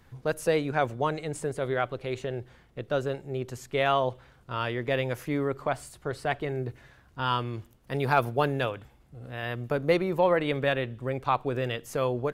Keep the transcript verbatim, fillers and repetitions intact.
Let's say you have one instance of your application. It doesn't need to scale. Uh, you're getting a few requests per second, um, and you have one node. Uh, but maybe you've already embedded Ringpop within it. So what